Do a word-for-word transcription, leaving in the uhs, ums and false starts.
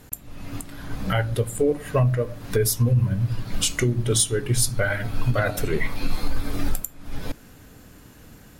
At the forefront of this movement stood the Swedish band Bathory.